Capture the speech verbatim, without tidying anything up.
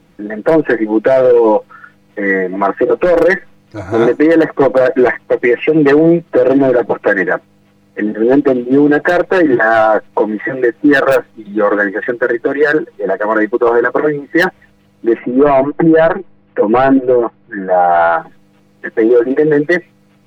el entonces diputado eh, Marcelo Torres, Ajá. donde pedía la, expropia, la expropiación de un terreno de la Costanera. El intendente envió una carta y la Comisión de Tierras y Organización Territorial de la Cámara de Diputados de la provincia decidió ampliar, tomando la, el pedido del intendente,